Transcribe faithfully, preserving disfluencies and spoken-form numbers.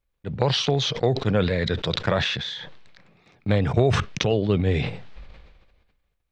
de borstels ook kunnen leiden tot krasjes. Mijn hoofd tolde mee.